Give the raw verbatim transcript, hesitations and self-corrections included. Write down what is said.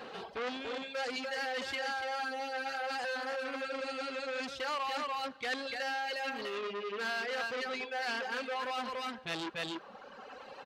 ثم إذا شاء أنشره كلا لما يقض ما أمره